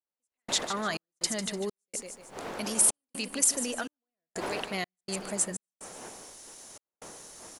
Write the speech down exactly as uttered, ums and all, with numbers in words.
His eye turned towards it, and he seemed to be blissfully unaware of the great man near present.